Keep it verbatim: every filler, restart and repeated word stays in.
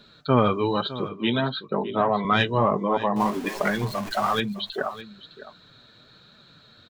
de dues turbines que usaven l'aigua de dos ramals diferents del canal industrial.